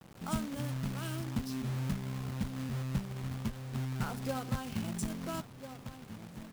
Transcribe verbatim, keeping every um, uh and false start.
on the ground. I've got my head above, got my